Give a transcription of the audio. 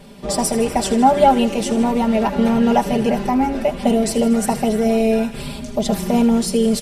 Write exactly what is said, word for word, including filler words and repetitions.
O sea, se lo dice a su novia, o bien que su novia me va, no, no lo hace él directamente, pero sí los mensajes de pues obscenos y